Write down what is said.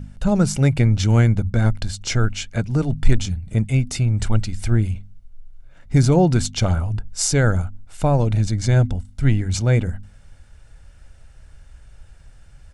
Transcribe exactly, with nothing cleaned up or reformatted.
Thomas Lincoln joined the Baptist Church at Little Pigeon in eighteen twenty-three. His oldest child, Sarah, followed his example three years later.